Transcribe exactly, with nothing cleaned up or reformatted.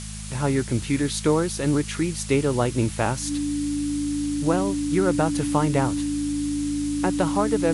How your computer stores and retrieves data lightning fast? Well, you're about to find out. At the heart of